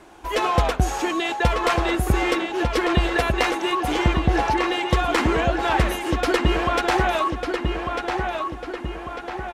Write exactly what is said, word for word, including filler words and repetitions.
Trinidad run the scene. Trinidad is the team. Trinidad real nice. Trinidad real.